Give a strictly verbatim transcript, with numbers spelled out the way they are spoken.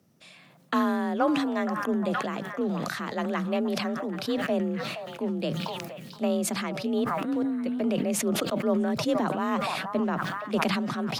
ร่วมทำงานกับกลุ่มเด็กหลายกลุ่มค่ะหลังๆเนี่ยมีทั้งกลุ่มที่เป็นกลุ่มเด็กในสถานพินิจพูดเป็นเด็กในศูนย์ฝึกอบรมเนาะที่แบบว่าเป็นแบบเด็กกระทำความผิด